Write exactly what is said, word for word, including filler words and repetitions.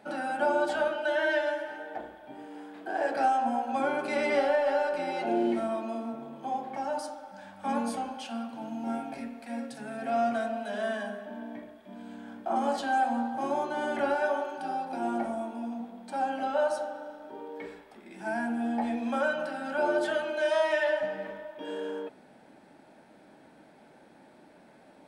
내가 머물기에 여기는 너무 높아서 한숨 자국만 깊게 드러났네. 어제와 오늘의 온도가 너무 달라서 네 하늘이 만들어줬네.